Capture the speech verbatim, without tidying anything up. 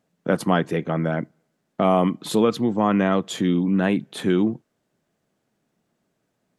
That's my take on that. Um, so let's move on now to night two.